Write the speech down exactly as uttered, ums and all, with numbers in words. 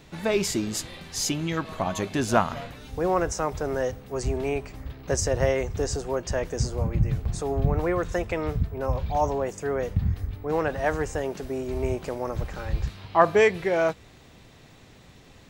VACE's Senior Project Design. We wanted something that was unique, that said, hey, this is Woodtech, this is what we do. So when we were thinking, you know, all the way through it, we wanted everything to be unique and one of a kind. Our big uh,